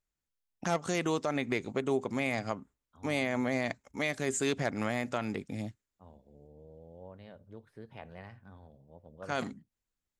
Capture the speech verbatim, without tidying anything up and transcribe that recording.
ครับเคยดูตอนเด็กๆไปดูกับแม่ครับอ๋อแม่แม่แม่เคยซื้อแผ่นไว้ให้ตอนเด็กไงโอ้โหเนี่ยยุคซื้อแผ่นเลยนะโอ้โหผมก็ครับ